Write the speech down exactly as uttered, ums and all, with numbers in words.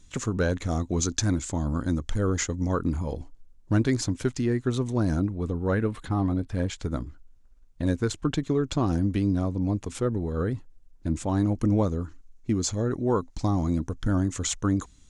Christopher Badcock was a tenant farmer in the parish of Martinhull, renting some fifty acres of land with a right of common attached to them. And at this particular time, being now the month of February, and fine open weather, he was hard at work plowing and preparing for spring